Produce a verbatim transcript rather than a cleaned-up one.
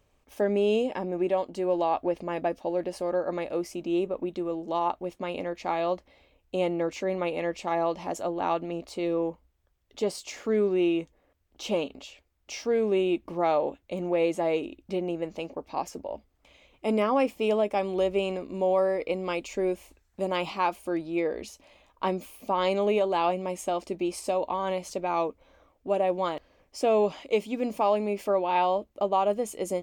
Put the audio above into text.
For me, I mean, we don't do a lot with my bipolar disorder or my O C D, but we do a lot with my inner child, and nurturing my inner child has allowed me to just truly change, truly grow in ways I didn't even think were possible. And now I feel like I'm living more in my truth than I have for years. I'm finally allowing myself to be so honest about what I want. So if you've been following me for a while, a lot of this isn't